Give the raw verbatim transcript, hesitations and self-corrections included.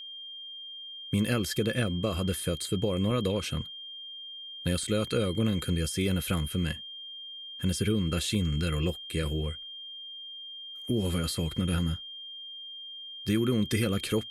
Min älskade Ebba hade fötts för bara några dagar sedan. När jag slöt ögonen kunde jag se henne framför mig. Hennes runda kinder och lockiga hår. Åh, vad jag saknade henne. Det gjorde ont i hela kroppen